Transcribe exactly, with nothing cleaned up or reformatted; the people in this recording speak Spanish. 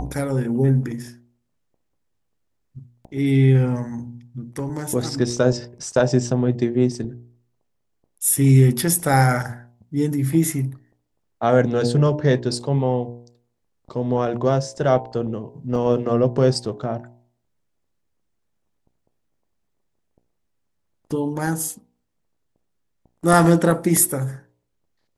Claro, devuelves. Y um, lo tomas a... Pues que está, está, sí está muy difícil. Sí, de hecho está bien difícil. A ver, no es un objeto, es como, como algo abstracto, no, no, no lo puedes tocar. Tomas... No, dame otra pista.